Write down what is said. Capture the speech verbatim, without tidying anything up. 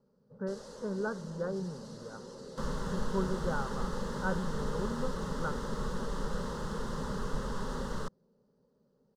per, è la via Emilia che collegava a Rimini la